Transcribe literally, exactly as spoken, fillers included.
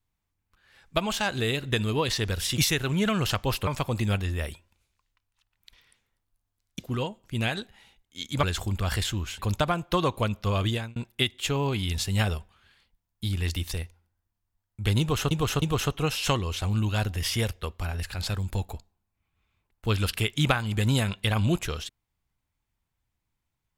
Vamos a leer de nuevo ese versículo. Y se reunieron los apóstoles. Vamos a continuar desde ahí. Versículo final. Iban junto a Jesús. Contaban todo cuanto habían hecho y enseñado. Y les dice: venid vosotros, vosotros, vosotros solos a un lugar desierto para descansar un poco. Pues los que iban y venían eran muchos.